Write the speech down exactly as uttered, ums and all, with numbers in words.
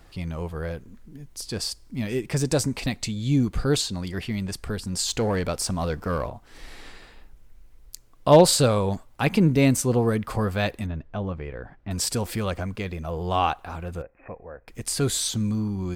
over it. It's just, you know, because it, it doesn't connect to you personally. You're hearing this person's story about some other girl. Also, I can dance Little Red Corvette in an elevator and still feel like I'm getting a lot out of the footwork. It's so smooth